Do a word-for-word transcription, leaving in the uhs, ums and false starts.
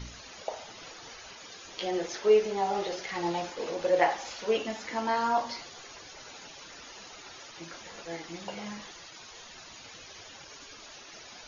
Again, the squeezing of them just kind of makes a little bit of that sweetness come out. Sprinkle that right in there.